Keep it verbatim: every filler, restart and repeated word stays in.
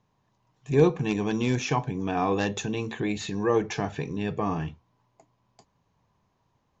The opening of a new shopping mall led to an increase in road traffic nearby.